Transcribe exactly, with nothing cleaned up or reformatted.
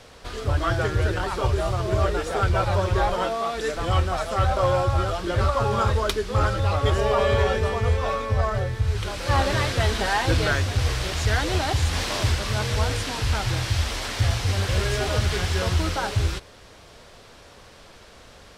Good night. Yes, you're on the list, but we have one small problem. You want to take some food back?